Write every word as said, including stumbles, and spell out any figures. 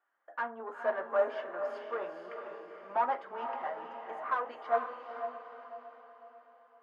Annual celebration of spring, Monnet Weekend is held each April.